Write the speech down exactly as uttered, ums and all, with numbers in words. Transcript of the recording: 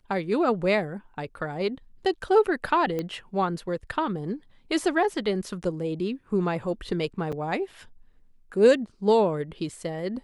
"Are you aware," I cried, "that Clover Cottage, Wandsworth Common, is the residence of the lady whom I hope to make my wife?" "Good Lord!" he said.